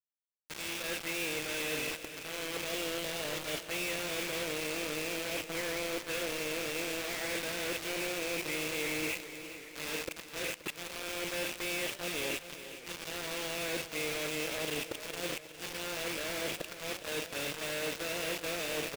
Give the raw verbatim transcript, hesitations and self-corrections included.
الذين يذكرون الله قياما وقعودا وعلى جنوبهم يتفكرون في خلق السماوات والأرض ربنا ما خلقت هذا باطلا